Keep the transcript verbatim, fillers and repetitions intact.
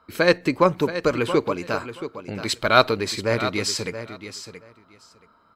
difetti quanto per le sue qualità, un disperato desiderio di essere